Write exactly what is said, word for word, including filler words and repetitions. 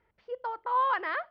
พี่โตโต้นะ